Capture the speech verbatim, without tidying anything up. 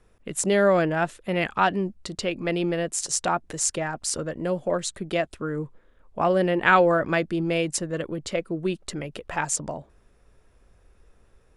It's narrow enough, and it oughtn't to take many minutes to stop this gap so that no horse could get through, while in an hour it might be made so that it would take a week to make it passable.